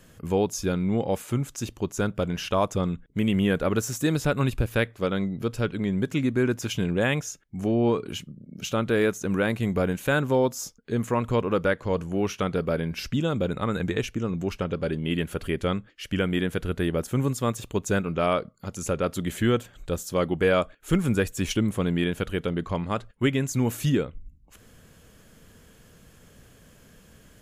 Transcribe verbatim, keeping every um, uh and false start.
Votes ja nur auf fünfzig Prozent bei den Startern minimiert. Aber das System ist halt noch nicht perfekt, weil dann wird halt irgendwie ein Mittel gebildet zwischen den Ranks. Wo stand er jetzt im Ranking bei den Fanvotes im Frontcourt oder Backcourt? Wo stand er bei den Spielern, bei den anderen N B A-Spielern und wo stand er bei den Medienvertretern? Spieler, Medienvertreter jeweils fünfundzwanzig Prozent und da hat es halt dazu geführt, dass zwar Gobert fünfundsechzig Stimmen von den Medienvertretern bekommen hat, Wiggins nur vier.